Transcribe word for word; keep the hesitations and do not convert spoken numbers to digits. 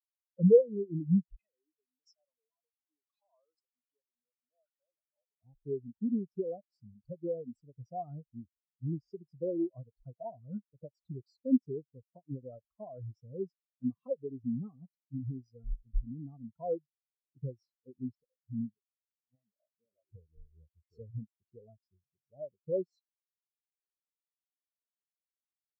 Annoyingly, in the U K, they miss out on a lot of cool cars that we get in North America, like all the Raptors and T L X and Integra and Civic S I. And only Civics available are the Type R, but that's too expensive for a front-wheel drive car, he says. And the hybrid is not, in his uh, opinion, not in the cards, because at least he needs it. So hence the T L X is the choice.